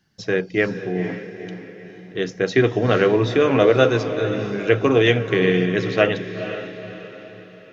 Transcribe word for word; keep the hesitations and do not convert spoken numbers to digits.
Hace tiempo este, ha sido como una revolución. La verdad es que recuerdo bien que esos años